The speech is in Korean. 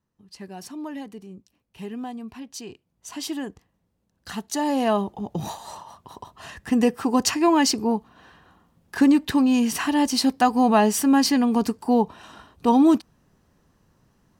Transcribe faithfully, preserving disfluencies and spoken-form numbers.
제가 선물해드린 게르마늄 팔찌 사실은 가짜예요. 어, 어, 어. 근데 그거 착용하시고 근육통이 사라지셨다고 말씀하시는 거 듣고 너무